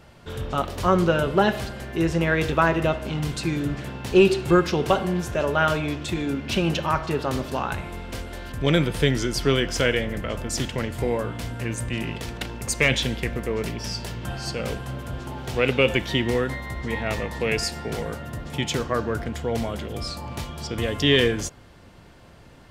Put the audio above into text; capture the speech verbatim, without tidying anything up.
Uh, on the left is an area divided up into eight virtual buttons that allow you to change octaves on the fly. One of the things that's really exciting about the C twenty-four is the expansion capabilities. So right above the keyboard, we have a place for future hardware control modules. So the idea is